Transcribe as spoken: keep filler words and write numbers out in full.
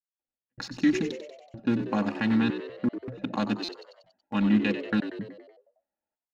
Execution conducted by the hangman on New Gate Prison.